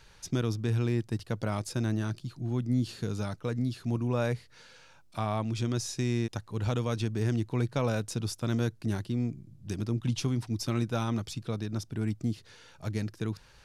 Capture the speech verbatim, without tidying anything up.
Jsme rozběhli teďka práce na nějakých úvodních základních modulech a můžeme si tak odhadovat, že během několika let se dostaneme k nějakým, dejme tomu, klíčovým funkcionalitám, například jedna z prioritních agent, kterou